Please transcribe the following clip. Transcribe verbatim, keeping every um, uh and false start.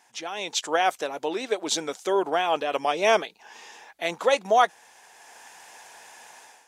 Giants drafted, I believe it was in the third round out of Miami. And Greg Mark